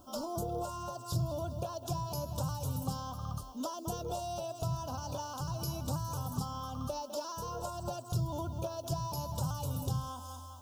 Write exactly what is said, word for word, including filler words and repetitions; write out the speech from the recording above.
धुआं छूट जाए ना मन में बढ़ल है घमंड जवन टूट जाए